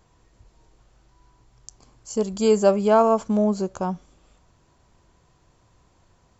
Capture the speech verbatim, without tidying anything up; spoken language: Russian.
сергей завьялов музыка